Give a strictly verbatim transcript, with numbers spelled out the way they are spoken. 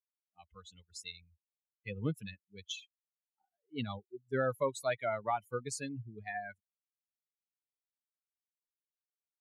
uh, person overseeing Halo Infinite, which, you know, there are folks like uh, Rod Ferguson who have